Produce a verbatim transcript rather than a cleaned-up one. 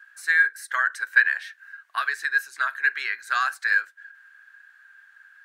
suit start to finish. Obviously, this is not going to be exhaustive,